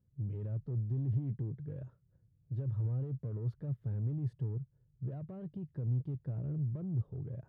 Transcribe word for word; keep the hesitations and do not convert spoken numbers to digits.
मेरा तो दिल ही टूट गया जब हमारे पड़ोस का फैमिली स्टोर व्यापार की कमी के कारण बंद हो गया।